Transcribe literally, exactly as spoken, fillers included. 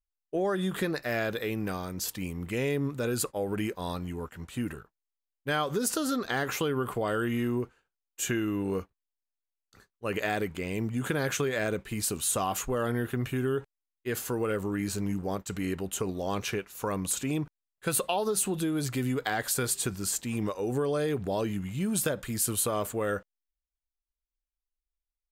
or you can add a non-Steam game that is already on your computer. Now, this doesn't actually require you to like add a game. You can actually add a piece of software on your computer if for whatever reason you want to be able to launch it from Steam, because all this will do is give you access to the Steam overlay while you use that piece of software.